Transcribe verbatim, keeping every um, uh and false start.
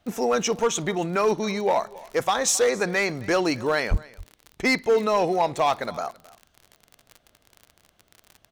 influential person. People know who you are. If I say the name Billy Graham, people know who I'm talking about.